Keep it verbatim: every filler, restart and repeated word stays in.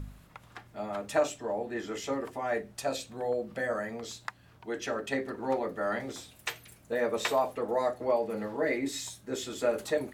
uh, test roll. These are certified test roll bearings, which are tapered roller bearings. They have a softer Rockwell than a Race. This is a Tim